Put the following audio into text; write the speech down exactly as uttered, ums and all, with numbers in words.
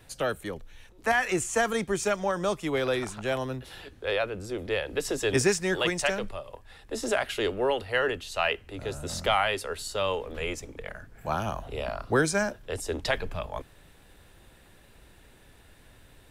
Starfield. That is seventy percent more Milky Way, ladies and gentlemen. Yeah, that's zoomed in. This is in is this near Lake Queenstown? Tekapo. This is actually a World Heritage Site because uh, the skies are so amazing there. Wow. Yeah. Where's that? It's in Tekapo.